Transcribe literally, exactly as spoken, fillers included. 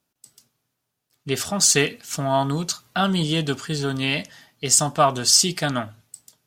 Les Français font en outre un millier de prisonniers et s'emparent de six canons.